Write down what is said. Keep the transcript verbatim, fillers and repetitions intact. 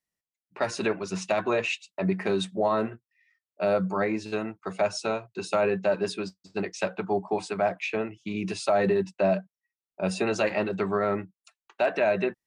precedent was established, and because one uh, brazen professor decided that this was an acceptable course of action, he decided that as soon as I entered the room, that day I did